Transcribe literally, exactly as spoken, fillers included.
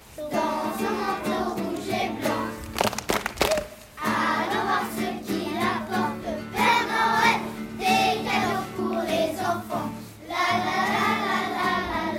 Dans son manteau rouge et blanc, allons voir ce qu'il apporte. Père Noël, des cadeaux pour les enfants. La la la la la la.